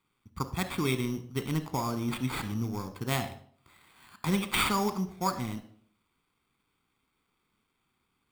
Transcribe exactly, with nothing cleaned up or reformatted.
perpetuating the inequalities we see in the world today. I think it's so important